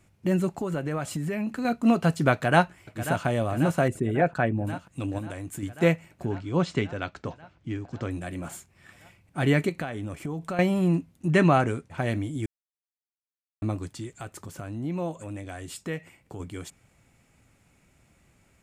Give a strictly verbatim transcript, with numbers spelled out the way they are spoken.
連続講座では自然科学の立場から諫早湾の再生や開門の問題について講義をしていただくということになります。有明海の評価委員でもある早見山口敦子さんにもお願いして講義をして